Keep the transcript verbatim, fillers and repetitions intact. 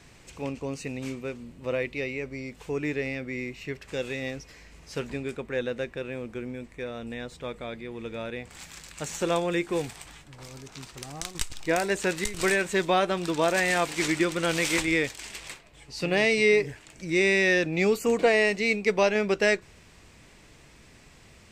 कौन कौन सी नई वैरायटी आई है अभी खोल ही रहे हैं, अभी शिफ्ट कर रहे हैं, सर्दियों के कपड़े अलग कर रहे हैं और गर्मियों का नया स्टॉक आ गया वो लगा रहे हैं। अस्सलाम वालेकुम। वालेकुम सलाम। क्या हाल है सर जी? बड़े अरसे बाद हम दोबारा हैं आपकी वीडियो बनाने के लिए। सुनाए ये ये न्यू सूट आए हैं जी, इनके बारे में बताएं।